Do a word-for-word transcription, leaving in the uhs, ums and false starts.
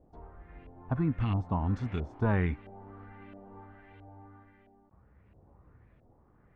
have been passed on to this day.